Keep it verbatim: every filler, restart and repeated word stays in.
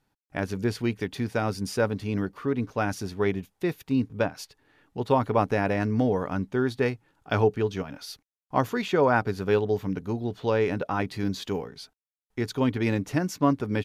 As of this week, their two thousand seventeen recruiting class is rated fifteenth best. We'll talk about that and more on Thursday. I hope you'll join us. Our free show app is available from the Google Play and iTunes stores. It's going to be an intense month of Michigan